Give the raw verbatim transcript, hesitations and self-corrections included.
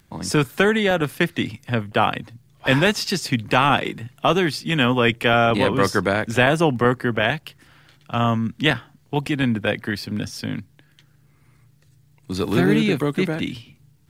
So thirty out of fifty have died. Wow. And that's just who died. Others, you know, like uh, yeah, what broke was her back. Zazzle broke her back. Um, yeah, we'll get into that gruesomeness soon. Was it Lulu that broke her back?